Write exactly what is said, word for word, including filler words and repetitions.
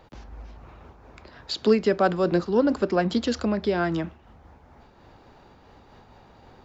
всплытие подводных лодок в атлантическом океане